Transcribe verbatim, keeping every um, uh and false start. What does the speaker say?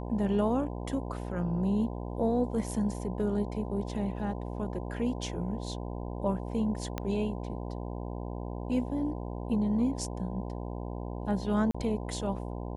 The Lord took from me all the sensibility which I had for the creatures or things created. Even in an instant, as one takes off